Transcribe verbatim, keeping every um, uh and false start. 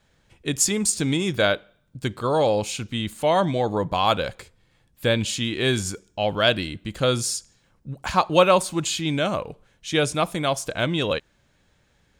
It seems to me that the girl should be far more robotic than she is already, because how, what else would she know? She has nothing else to emulate.